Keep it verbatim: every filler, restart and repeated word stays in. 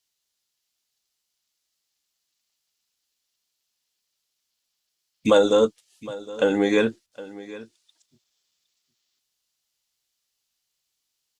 Maldad, al Miguel, al Miguel.